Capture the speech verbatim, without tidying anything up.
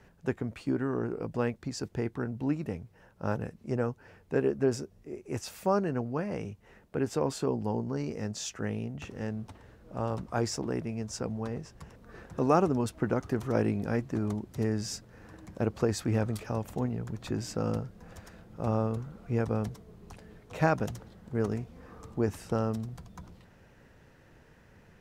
the computer or a blank piece of paper and bleeding on it. You know, that it, there's, it's fun in a way, but it's also lonely and strange and um, isolating in some ways. A lot of the most productive writing I do is at a place we have in California, which is, uh, uh, we have a cabin, really, with um,